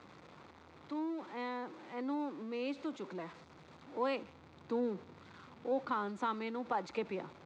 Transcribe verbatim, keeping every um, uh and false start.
तू एनू मेज़ तो चुक लै। ओए तू, वो खान सामे नू भज के पिया।